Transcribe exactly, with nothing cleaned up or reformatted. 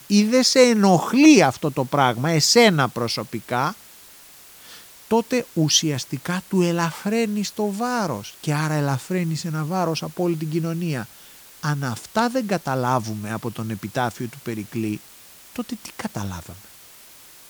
ή δεν σε ενοχλεί αυτό το πράγμα, εσένα προσωπικά, τότε ουσιαστικά του ελαφραίνεις το βάρος και άρα ελαφραίνεις ένα βάρος από όλη την κοινωνία. Αν αυτά δεν καταλάβουμε από τον επιτάφιο του Περικλή, τότε τι καταλάβαμε?